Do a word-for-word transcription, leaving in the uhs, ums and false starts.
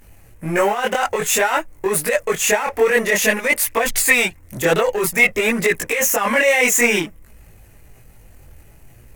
ਨੋਆ ਦਾ ਉਤਸ਼ਾਹ ਉਸਦੇ ਉਤਸ਼ਾਹਪੂਰਨ ਜਸ਼ਨ ਵਿੱਚ ਸਪਸ਼ਟ ਸੀ ਜਦੋਂ ਉਸਦੀ ਟੀਮ ਜਿੱਤ ਕੇ ਸਾਹਮਣੇ ਆਈ ਸੀ।